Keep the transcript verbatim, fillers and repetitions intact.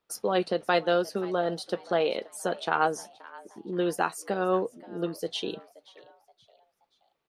exploited by those who learned to play it, such as Luzasco Luzaci.